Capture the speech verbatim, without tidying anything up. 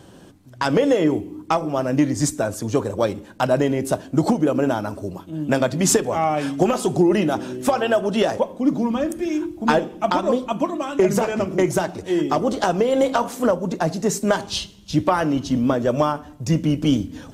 ameneyo akumana ndi resistance kuchokera kwa ine adanenetsa ndikubira manena anankuma mm. nangati bisepo komanso gulu lina fanena kuti yayi kuli gulu ma M P exactly hey. Akuti amene akufuna kuti achite snatch chipani chimanja mwa D P P